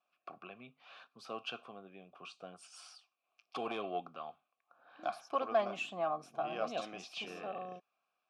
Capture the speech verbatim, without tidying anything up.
проблеми, но сега очакваме да видим какво ще стане с втория локдаун. Да, според, според мен нищо няма да стане. И аз не мисля, че